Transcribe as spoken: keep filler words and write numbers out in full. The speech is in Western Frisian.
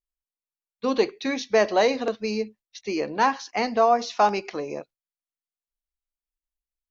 Doe't ik thús bedlegerich wie, stie er nachts en deis foar my klear.